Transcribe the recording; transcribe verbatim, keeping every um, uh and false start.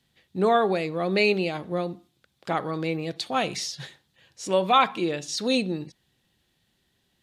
Norway, Romania, Ro- got Romania twice, Slovakia, Sweden,